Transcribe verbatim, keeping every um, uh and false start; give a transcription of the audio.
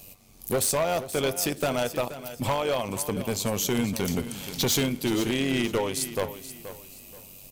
Jos sä ajattelet sitä näitä hajaannusta, miten se on syntynyt, se syntyy riidoista,